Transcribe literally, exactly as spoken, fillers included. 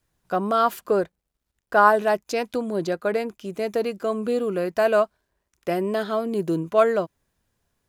म्हाका माफ कर, काल रातचें तूं म्हजेकडेन कितें तरी गंभीर उलयतालो तेन्ना हांव न्हिदून पडलों.